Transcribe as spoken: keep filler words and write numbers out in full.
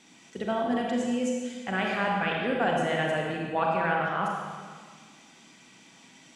the development of disease. And I had my earbuds in as I'd be walking around the hospital.